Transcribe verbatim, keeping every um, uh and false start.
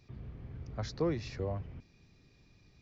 А что еще?